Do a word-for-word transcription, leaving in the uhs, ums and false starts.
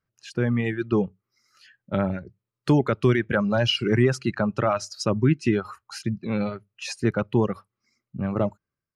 Что я имею в виду? То, который прям, знаешь, резкий контраст в событиях, в числе которых в рамках